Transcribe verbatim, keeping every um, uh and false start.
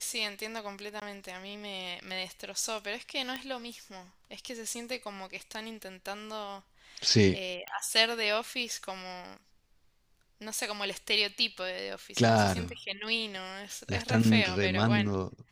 Sí, entiendo completamente. A mí me, me destrozó, pero es que no es lo mismo. Es que se siente como que están intentando Sí, eh, hacer de Office como, no sé, como el estereotipo de The Office. No se siente claro. genuino, es, La es re están feo, pero bueno. remando.